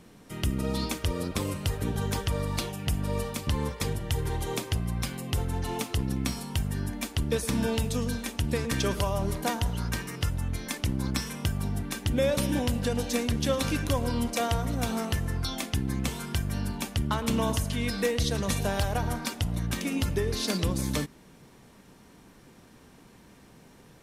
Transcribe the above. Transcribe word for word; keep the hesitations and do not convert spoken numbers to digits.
Esse mundo tem que voltar. Nesse mundo já não tem o que contar. A nós que deixa nos terra, que deixa nos